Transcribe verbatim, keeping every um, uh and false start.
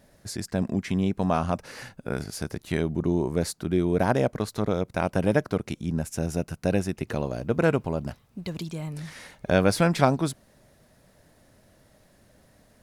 Systém účinněji pomáhat se teď budu ve studiu Rádia Prostor ptát redaktorky iDnes tečka cé zet Terezy Tykalové. Dobré dopoledne. Dobrý den. Ve svém článku